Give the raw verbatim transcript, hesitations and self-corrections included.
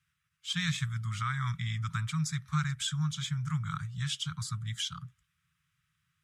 Szyje się wydłużają i do tańczącej pary przyłącza się druga, jeszcze osobliwsza.